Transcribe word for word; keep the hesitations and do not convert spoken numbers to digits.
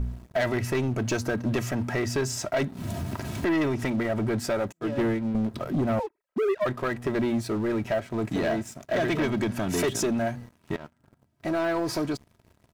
everything, but just at different paces. I really think we have a good setup for yeah. doing, you know, really hardcore activities or really casual activities. Yeah, yeah I think we have a good foundation. Fits in there. Yeah. And I also just